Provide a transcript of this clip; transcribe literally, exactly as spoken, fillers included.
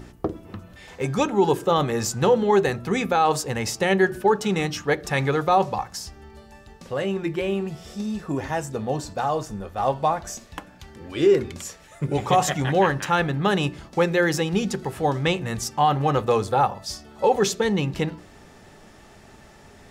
A good rule of thumb is no more than three valves in a standard fourteen inch rectangular valve box. Playing the game, he who has the most valves in the valve box wins. Will cost you more in time and money when there is a need to perform maintenance on one of those valves. Overspending can